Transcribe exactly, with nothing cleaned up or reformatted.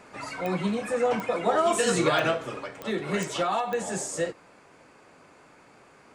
Well, he needs his own... What else is he got? Up the, like, dude, his job is to sit...